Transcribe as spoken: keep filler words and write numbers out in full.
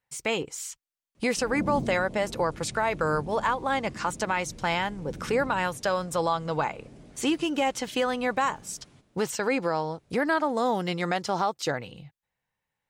space. Your Cerebral therapist or prescriber will outline a customized plan with clear milestones along the way, so you can get to feeling your best. With Cerebral, you're not alone in your mental health journey.